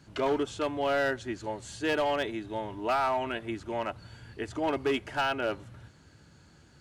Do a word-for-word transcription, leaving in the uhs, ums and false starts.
go to somewhere. He's going to sit on it. He's going to lie on it. He's going to, it's going to be kind of